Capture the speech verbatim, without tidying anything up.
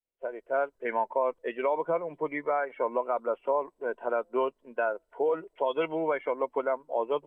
سریعتر پیمانکار اجرا بکنه اون پلی و انشالله قبل از سال تردد در پل صادر بود و انشالله پل هم آزاد